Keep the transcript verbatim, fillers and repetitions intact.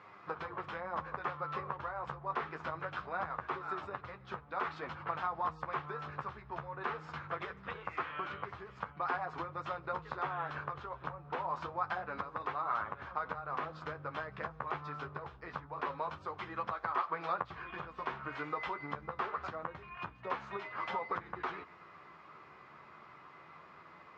that they was down, they never came around, so I think it's time to clown. This is an introduction on how I swing this. Some people wanted this, I get this, but you can kiss my ass where the sun don't shine. I'm short one bar, so I add another line. I got a hunch that the madcap punch is a dope issue of the month, so eat it up like a hot wing lunch. Because the proof is in the pudding and the lyrics kinda deep. Don't sleep, bump it in your Jeep.